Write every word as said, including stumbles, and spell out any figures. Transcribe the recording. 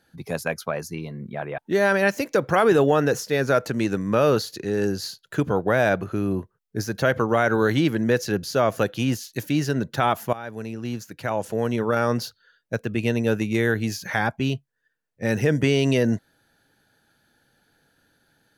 because X, Y, Z and yada, yada. Yeah, I mean, I think the probably the one that stands out to me the most is Cooper Webb, who is the type of rider where he even admits it himself. Like he's, if he's in the top five when he leaves the California rounds at the beginning of the year, he's happy. And him being in